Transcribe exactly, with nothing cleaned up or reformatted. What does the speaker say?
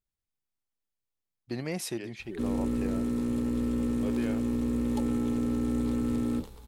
Benim en sevdiğim Geç. şey kahvaltı ya. Hadi ya.